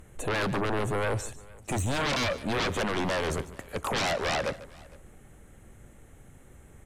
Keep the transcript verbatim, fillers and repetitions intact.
to ride the winner of the race. Because you are, you are generally known as a, a quiet rider.